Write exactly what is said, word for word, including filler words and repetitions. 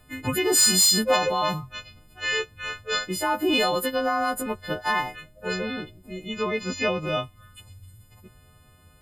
我这个奇奇宝宝，你笑屁哦！我这个拉拉这么可爱，嗯，你你怎么一直笑着？